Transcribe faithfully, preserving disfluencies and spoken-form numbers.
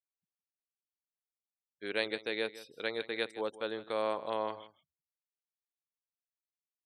Ő rengeteget, rengeteget volt velünk a, a